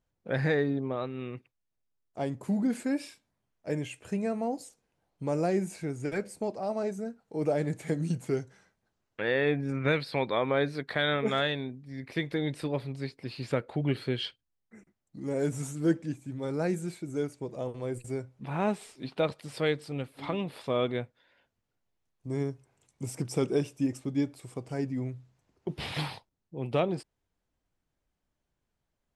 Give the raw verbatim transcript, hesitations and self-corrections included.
Hey, Mann. Ein Kugelfisch, eine Springermaus, malaysische Selbstmordameise oder eine Termite? Ey, diese Selbstmordameise, keiner, nein, die klingt irgendwie zu offensichtlich. Ich sag Kugelfisch. Na, es ist wirklich die malaysische Selbstmordameise. Was? Ich dachte, das war jetzt so eine Fangfrage. Ne, das gibt's halt echt, die explodiert zur Verteidigung. Pff, und dann ist